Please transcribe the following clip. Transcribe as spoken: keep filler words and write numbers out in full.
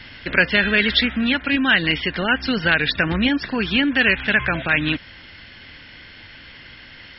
Працягвае лічыць непрымальнай сітуацыю з арыштам у Менску гендырэктара кампаніі.